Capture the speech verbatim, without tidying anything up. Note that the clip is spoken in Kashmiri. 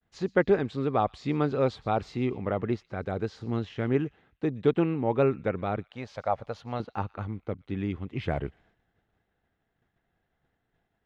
سٕہ پٮ۪ٹھٕ أمۍ سٕنٛزِ واپسی منٛز ٲس فارسی عمرا بٔڑِس تعدادَس منٛز شٲمِل تہٕ دِیُتُن مۄغل دربار کِس ثقافتَس منٛز اکھ اہم تبدیلی ہُنٛد اِشارٕ۔